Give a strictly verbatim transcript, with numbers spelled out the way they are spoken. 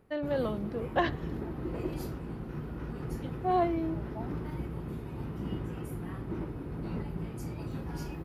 El melón, tú. Ay.